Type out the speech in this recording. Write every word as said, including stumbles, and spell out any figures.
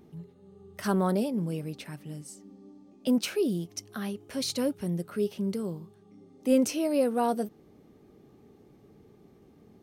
"Come on in, weary travellers." Intrigued, I pushed open the creaking door. The interior rather